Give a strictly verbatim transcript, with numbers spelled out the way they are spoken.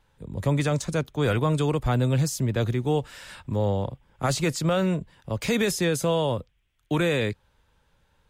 뭐 경기장 찾았고 열광적으로 반응을 했습니다. 그리고 뭐 아시겠지만 케이비에스에서 올해